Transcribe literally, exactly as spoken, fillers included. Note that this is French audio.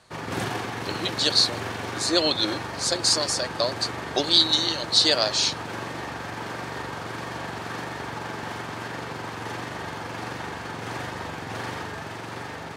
Rue d'Hirson, zéro deux, cinq cent cinquante Origny-en-Thiérache.